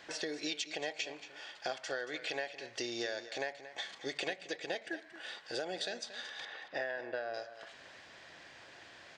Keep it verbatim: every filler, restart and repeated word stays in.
through each connection after I reconnected the uh, connect reconnected the connector. Does that make sense? And uh,